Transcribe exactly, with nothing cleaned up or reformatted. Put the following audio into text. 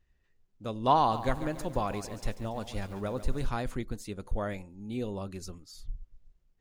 The law, governmental bodies, and technology have a relatively high frequency of acquiring neologisms.